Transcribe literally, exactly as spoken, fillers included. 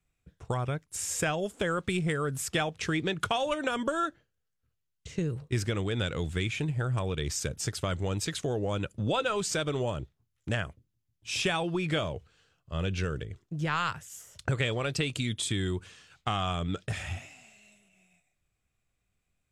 Product Cell Therapy Hair and Scalp Treatment. Caller number two is going to win that Ovation Hair Holiday Set. six five one, six four one, one oh seven one. Now, shall we go on a journey? Yes. Okay, I want to take you to um,